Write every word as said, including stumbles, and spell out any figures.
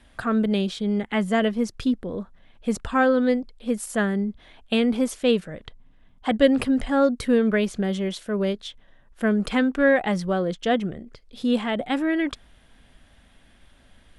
combination as that of his people, his parliament, his son, and his favourite, had been compelled to embrace measures for which, from temper as well as judgment, he had ever entertained